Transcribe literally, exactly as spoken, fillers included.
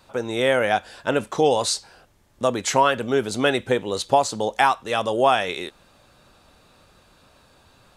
in the area, and of course they'll be trying to move as many people as possible out the other way.